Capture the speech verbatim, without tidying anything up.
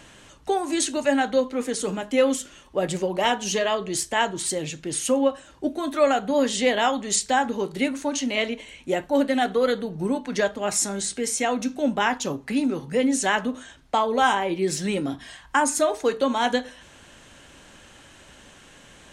Com o vice-governador professor Mateus, o advogado-geral do Estado, Sérgio Pessoa, o controlador-geral do Estado, Rodrigo Fontinelli, e a coordenadora do Grupo de Atuação Especial de Combate ao Crime Organizado, Paula Aires Lima. A ação foi tomada